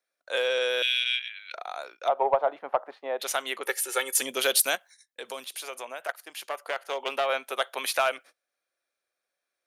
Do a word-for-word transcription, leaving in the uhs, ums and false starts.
albo uważaliśmy faktycznie czasami jego teksty za nieco niedorzeczne, bądź przesadzone. Tak w tym przypadku, jak to oglądałem, to tak pomyślałem,